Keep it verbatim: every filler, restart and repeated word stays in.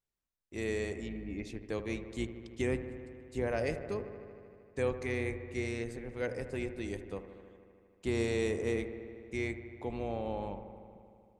eh, y decirte, ok, que- quiero llegar a esto, tengo que, que sacrificar esto y esto y esto. Que, eh, que como